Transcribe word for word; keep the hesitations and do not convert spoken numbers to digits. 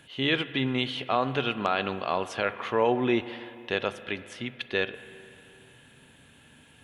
Hier bin ich anderer Meinung als Herr Crowley, der das Prinzip der